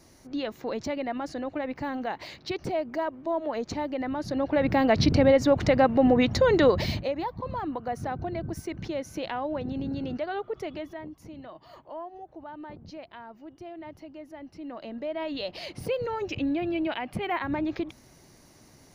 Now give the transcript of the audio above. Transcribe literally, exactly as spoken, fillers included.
D F ekyagenda maaso n'okulabika nga kitega bbomu ekyagenda maaso n'okulabika nga kiteeberezebwa okutega bbomu mu bitundu ebyakomamboga ssaako ne ku C P S awo wennyini nnyini. Njagala okutegeeza nti no omu ku b'amagye avuddeyo n'ategeeza nti no embeera ye si nnungi nnyo nnyo nnyo ate era amanyikiddwa